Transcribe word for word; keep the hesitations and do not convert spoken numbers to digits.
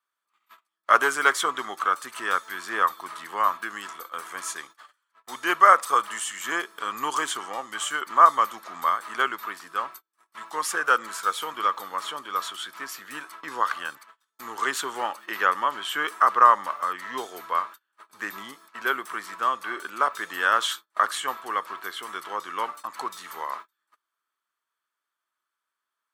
à des élections démocratiques et apaisées en Côte d'Ivoire en deux mille vingt-cinq. Pour débattre du sujet, nous recevons M. Mahamadou Kouma. Il est le président du conseil d'administration de la Convention de la société civile ivoirienne. Nous recevons également M. Abraham Yoroba Denis. Il est le président de l'A P D H, Action pour la protection des droits de l'homme en Côte d'Ivoire.